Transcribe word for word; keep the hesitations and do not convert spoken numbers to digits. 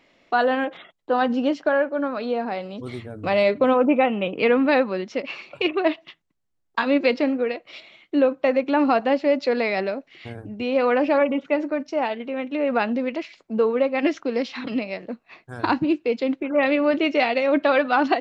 পালানোর তোমার জিজ্ঞেস করার কোনো ইয়ে হয়নি, অধিকার নেই। মানে কোনো অধিকার নেই, এরম ভাবে বলছে। এবার আমি পেছন করে, লোকটা দেখলাম হতাশ হয়ে চলে গেল। হ্যাঁ, দিয়ে ওরা সবাই ডিসকাস করছে, আলটিমেটলি ওই বান্ধবীটা দৌড়ে কেন স্কুলের সামনে গেল। হ্যাঁ। আমি পেছন ফিরে আমি বলছি যে আরে ওটা ওর বাবা